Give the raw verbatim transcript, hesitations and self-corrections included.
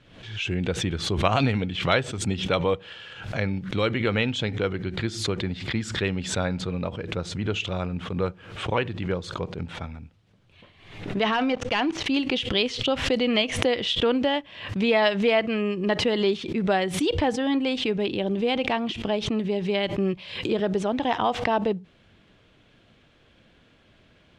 Schön, dass Sie das so wahrnehmen. Ich weiß es nicht, aber ein gläubiger Mensch, ein gläubiger Christ sollte nicht griesgrämig sein, sondern auch etwas widerstrahlen von der Freude, die wir aus Gott empfangen. Wir haben jetzt ganz viel Gesprächsstoff für die nächste Stunde. Wir werden natürlich über Sie persönlich, über Ihren Werdegang sprechen. Wir werden Ihre besondere Aufgabe